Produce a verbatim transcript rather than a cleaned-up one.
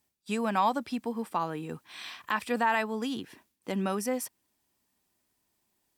you and all the people who follow you. After that I will leave." Then Moses